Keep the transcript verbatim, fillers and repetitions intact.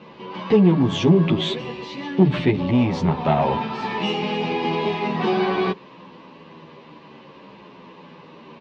Tenhamos juntos um Feliz Natal.